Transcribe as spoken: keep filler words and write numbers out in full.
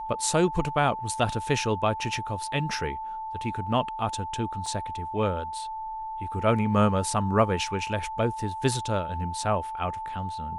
But so put about was that official by Chichikov's entry that he could not utter two consecutive words. He could only murmur some rubbish which left both his visitor and himself out of countenance.